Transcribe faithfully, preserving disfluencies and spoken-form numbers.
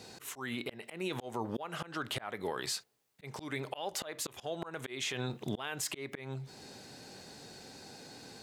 free in any of over one hundred categories, including all types of home renovation, landscaping,